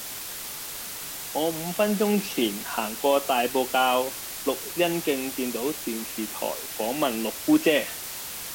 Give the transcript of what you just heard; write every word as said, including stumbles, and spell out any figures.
我五分鐘前行過大埔滘綠茵徑，見到電視台訪問六姑姐。